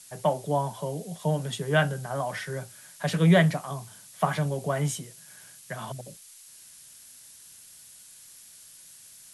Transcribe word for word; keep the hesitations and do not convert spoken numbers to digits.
来曝光，和和我们学院的男老师还是个院长发生过关系，然后